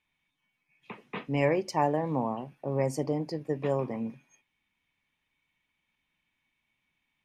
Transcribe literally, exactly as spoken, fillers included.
Mary Tyler Moore, a resident of the building.